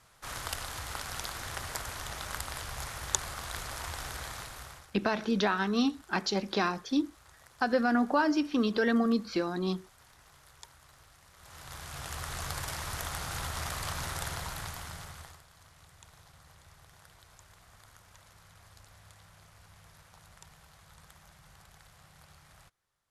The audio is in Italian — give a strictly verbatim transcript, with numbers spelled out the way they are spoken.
I partigiani, accerchiati, avevano quasi finito le munizioni.